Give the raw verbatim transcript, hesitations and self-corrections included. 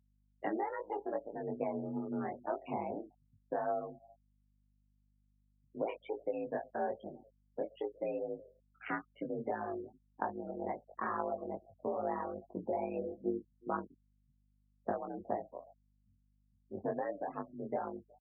And then I got to look at them again, and I'm like, okay, so which of these are urgent? Which of these have to be done I mean, in the next hour, the next four hours, today, week, month, so on and so forth. And so those that have to be done